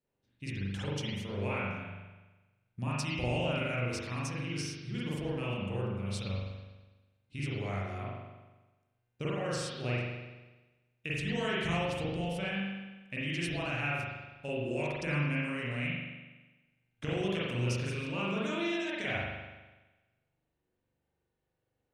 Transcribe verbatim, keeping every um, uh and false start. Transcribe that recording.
He's been coaching for a while. Monty Ball out of, out of Wisconsin, he was he was before Melvin Gordon, though, so he's a while out. There are, like, if you are a college football fan and you just want to have a walk down memory lane, go look up the list, because there's a lot of like, oh yeah, that guy.